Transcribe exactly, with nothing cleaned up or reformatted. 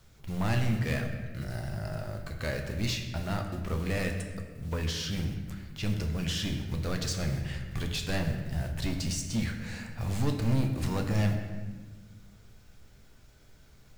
Маленькая э, какая-то вещь, она управляет большим, чем-то большим. Вот давайте с вами прочитаем э, третий стих. Вот мы влагаем